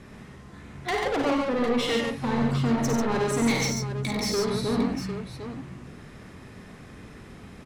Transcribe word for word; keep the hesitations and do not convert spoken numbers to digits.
I thought about whether we should find counterparties in it, and so soon.